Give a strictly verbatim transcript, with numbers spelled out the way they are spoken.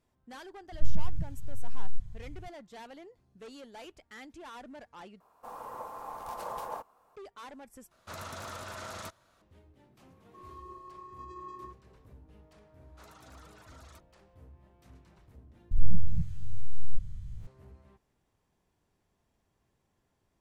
నాలుగు వందల short guns తో సహా రెండు వేల జావెలిన్, వెయ్యి లైట్ యాంటీ ఆర్మర్ ఆయుధ ఆర్మర్ సిస్టమ్